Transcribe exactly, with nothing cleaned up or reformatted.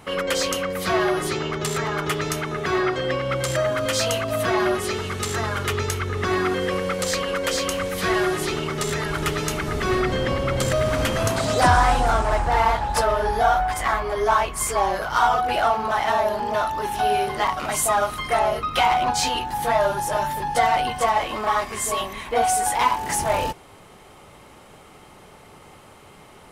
Lights low, I'll be on my own, not with you, let myself go. Getting cheap thrills off the dirty, dirty magazine. This is X-Ray.